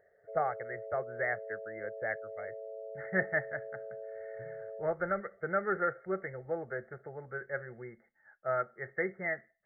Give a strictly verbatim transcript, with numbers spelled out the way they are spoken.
talk, and they spell disaster for you at Sacrifice. Well, the number the numbers are slipping a little bit, just a little bit every week. Uh, if they can't